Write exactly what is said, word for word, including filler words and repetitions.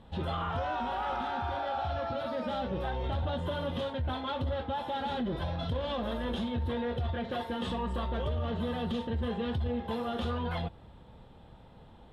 Tá passando fome, tá magro é pra caralho. Porra, neguinho, se liga, presta atenção. Só que a tua gira azul, trezentos e boladão.